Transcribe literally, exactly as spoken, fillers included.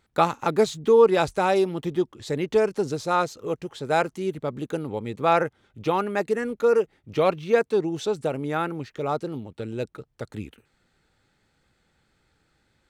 کَہہ اگست دۄہ ریاستہٕ آیہِ مُتحدٕک سینیٹر تہٕ زٕساس أٹھُک صدارتی ریپبلکن وۄمیدوار جان مکینَن کٔر جارجیا تہٕ روسس درمیان مُشکِلاتن مُتعلِق تقریر۔